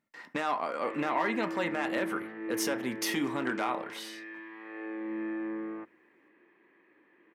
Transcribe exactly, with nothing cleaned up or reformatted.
Now, now, are you going to play Matt Every at seven thousand two hundred dollars?